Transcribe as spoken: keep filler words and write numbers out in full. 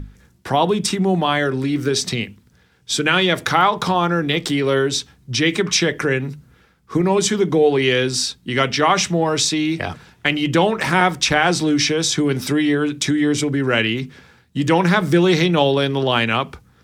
Probably Timo Meier leave this team. So now you have Kyle Connor, Nick Ehlers, Jacob Chychrun. Who knows who the goalie is? You got Josh Morrissey. Yeah. And you don't have Chaz Lucius, who in three years, two years will be ready. You don't have Ville Heinola in the lineup.